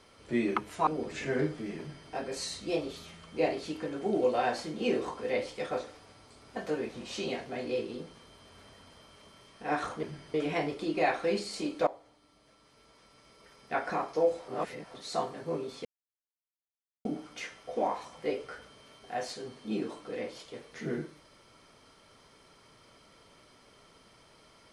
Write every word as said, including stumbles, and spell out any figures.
agus dhéananig garigh chi go na bhóla as an íoch go réisce achos a dúirt ní siad mai dhé. Ach ní hennig í gachas sí do a cató na san na húiche. Út chwach ddic as an íoch go réisce.